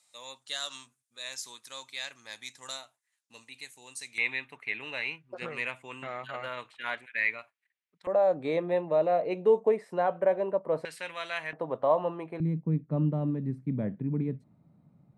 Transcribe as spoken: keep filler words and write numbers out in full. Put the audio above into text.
तो क्या मैं सोच रहा हूँ कि यार मैं भी थोड़ा मम्मी के फोन से गेम वेम तो खेलूंगा ही जब मेरा फोन हाँ हाँ। ज्यादा चार्ज में रहेगा। थोड़ा गेम वेम वाला एक दो कोई स्नैपड्रैगन का प्रोसेसर वाला है तो बताओ मम्मी के लिए, कोई कम दाम में जिसकी बैटरी बड़ी अच्छी।